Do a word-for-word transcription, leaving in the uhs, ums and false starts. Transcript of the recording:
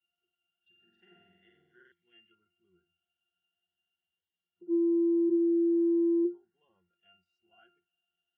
To continue, drip glandular fluid. Glove and slide the